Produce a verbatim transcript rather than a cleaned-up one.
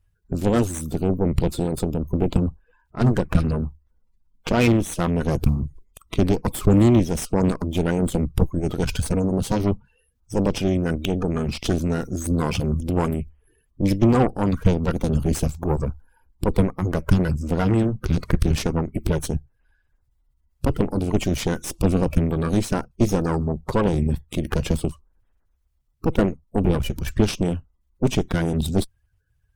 wraz z drugą pracującą tam kobietą, Angataną Chailsamretą. Kiedy odsłonili zasłonę oddzielającą pokój od reszty salonu masażu, zobaczyli nagiego mężczyznę z nożem w dłoni. Dźgnął on Herberta Norrisa w głowę, potem Angatanę w ramię, klatkę piersiową i plecy. Potem odwrócił się z powrotem do Norrisa i zadał mu kolejnych kilka ciosów. Potem ubrał się pośpiesznie, uciekając z